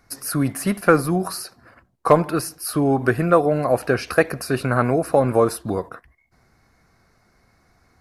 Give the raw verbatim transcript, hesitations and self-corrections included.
Suizidversuchs kommt es zu Behinderungen auf der Strecke zwischen Hannover und Wolfsburg.